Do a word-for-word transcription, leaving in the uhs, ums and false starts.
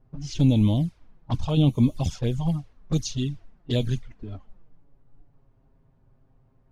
traditionnellement en travaillant comme orfèvre, potier et agriculteur.